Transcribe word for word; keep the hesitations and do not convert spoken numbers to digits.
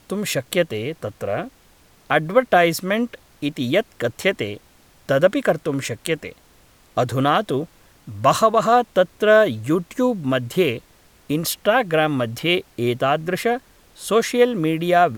वक्तुं शक्यते तत्र अड्वर्टैस्मेण्ट् इति यत् कथ्यते तदपि कर्तुं शक्यते अधुना तु बहवः तत्र यूट्यूब् मध्ये इन्स्टाग्राम् मध्ये एतादृश सोशियल् मीडिया